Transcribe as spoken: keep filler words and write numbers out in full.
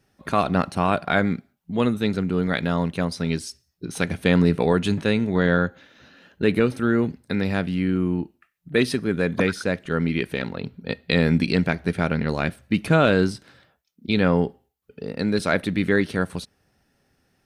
caught, not taught. I'm one of the things I'm doing right now in counseling is it's like a family of origin thing where they go through and they have you basically they dissect your immediate family and the impact they've had on your life because, you know, and this I have to be very careful.